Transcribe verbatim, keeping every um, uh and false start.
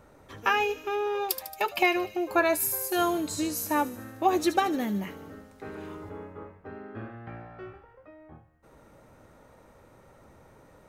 Ai, hum, eu quero um coração de sabor de banana.